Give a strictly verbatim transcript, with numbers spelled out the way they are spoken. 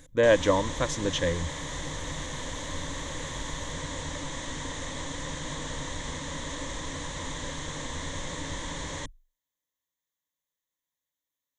There, John, fasten the chain.